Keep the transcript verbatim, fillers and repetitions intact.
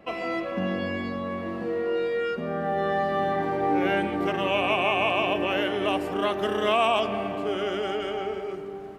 Entrava ella fragrante